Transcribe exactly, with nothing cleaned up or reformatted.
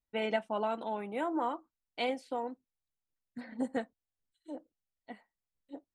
V ile falan oynuyor ama en son